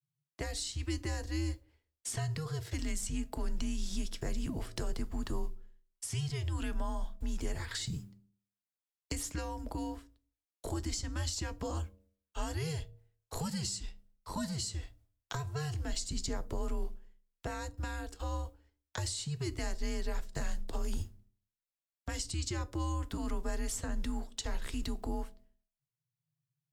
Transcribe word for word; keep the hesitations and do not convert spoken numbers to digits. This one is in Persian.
در شیب دره صندوق فلزی گنده یکوری افتاده بود و زیر نور ماه می درخشید. اسلام گفت خودشه مشتی جبار. آره خودشه خودشه. اول مشتی جبار و بعد مردها از شیب دره رفتند پایین. مشتی جبار دور و بر صندوق چرخید و گفت